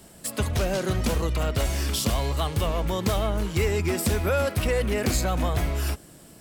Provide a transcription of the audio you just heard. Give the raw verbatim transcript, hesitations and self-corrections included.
ыстық бәрін құртады, жалғанда мына егесіп өткен ер жаман.